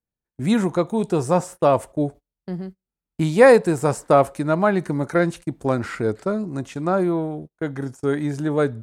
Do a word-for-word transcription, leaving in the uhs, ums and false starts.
вижу какую-то заставку, угу. и я этой заставки на маленьком экранчике планшета начинаю, как говорится, изливать